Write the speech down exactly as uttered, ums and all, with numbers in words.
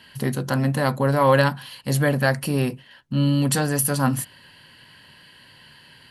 Estoy totalmente de acuerdo. Ahora es verdad que muchos de estos ancianos